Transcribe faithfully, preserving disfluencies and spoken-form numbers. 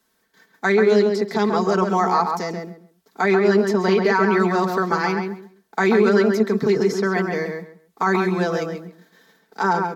Are you willing to come a little more often? Are you willing to lay down your will for mine? Are you willing to completely surrender? Are you willing? Um,